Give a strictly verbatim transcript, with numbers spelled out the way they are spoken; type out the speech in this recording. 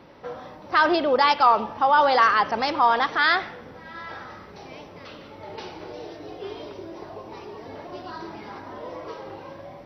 เท่าที่ดูได้ก่อนเพราะว่าเวลาอาจจะไม่พอนะคะ